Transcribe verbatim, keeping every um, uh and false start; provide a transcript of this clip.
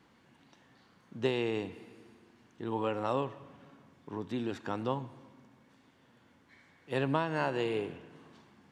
del gobernador Rutilio Escandón, hermana de